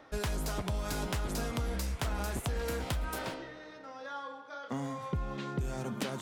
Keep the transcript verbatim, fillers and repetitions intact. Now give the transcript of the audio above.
С тобой однажды мы простим.